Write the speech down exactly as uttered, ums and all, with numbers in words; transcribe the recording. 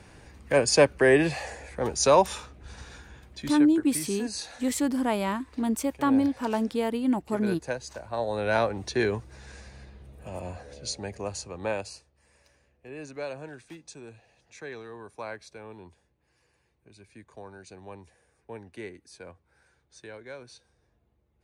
बिथांनि बिसि यशोधराया मोनसे तामिल फालांगियारि नखरनि। Uh, just to make less of a mess. It is about one hundred feet to the trailer over flagstone, and there's a few corners and one one gate, so see how it goes.